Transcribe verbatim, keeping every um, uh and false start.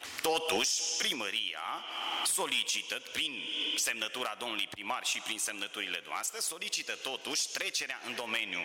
Totuși, primăria solicită, prin semnătura domnului primar și prin semnăturile noastre, solicită totuși trecerea în domeniul